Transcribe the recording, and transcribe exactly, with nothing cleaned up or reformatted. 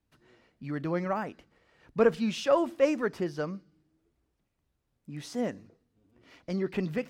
you are doing right. But if you show favoritism, you sin. And you're convicted